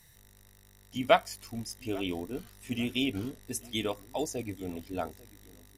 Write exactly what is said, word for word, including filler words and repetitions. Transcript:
Die Wachstumsperiode für die Reben ist jedoch außergewöhnlich lang.